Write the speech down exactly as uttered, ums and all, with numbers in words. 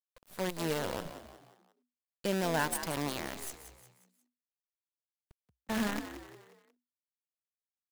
for you in the last ten years? Uh-huh.